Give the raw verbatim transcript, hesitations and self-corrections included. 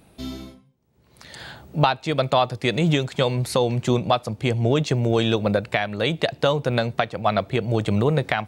บาดเจ็บบันตอตะเทียนนี้ยืงขยมโสมจูนบัดสัมเพียมวยจมวยลูกบันดัดแกมเลยจะต้องตะนังปัจจุบันอภิมวยจำนวนในการ